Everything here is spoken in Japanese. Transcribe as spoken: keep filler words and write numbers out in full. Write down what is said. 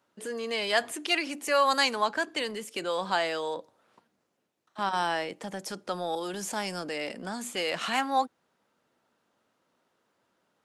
別にね、やっつける必要はないの分かってるんですけど、ハエを。はい。ただちょっともううるさいので、なんせ、ハエも